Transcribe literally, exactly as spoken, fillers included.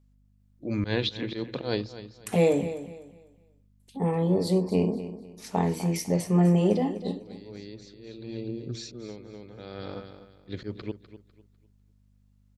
O mestre veio para isso. É. Aí a gente faz isso dessa maneira. Foi isso que ele ensinou, né? Pra- Ele veio pro